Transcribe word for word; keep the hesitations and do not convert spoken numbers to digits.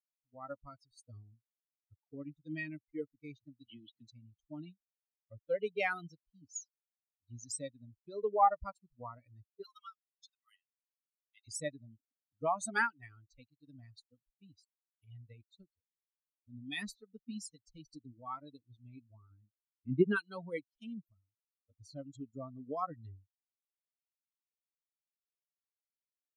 water pots of stone, according to the manner of purification of the Jews, containing twenty or thirty gallons apiece. Jesus said to them, Fill the water pots with water, and they filled them up to the brim. And he said to them, Draw some out now, and take it to the master of the feast. And they took it. When the master of the feast had tasted the water that was made wine, and did not know where it came from, but the servants who had drawn the water knew,